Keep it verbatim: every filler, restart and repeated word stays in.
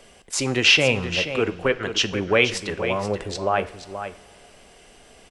It seemed a shame that good equipment should be wasted along with his life.